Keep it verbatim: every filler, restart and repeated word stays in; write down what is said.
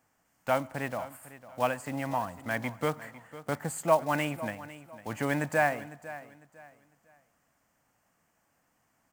Don't put it off while it's in your mind. Maybe book, book a slot one evening or during the day.